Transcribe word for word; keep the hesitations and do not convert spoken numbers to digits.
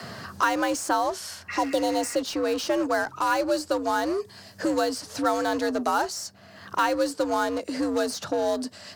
I myself have been in a situation where I was the one who was thrown under the bus. I was the one who was told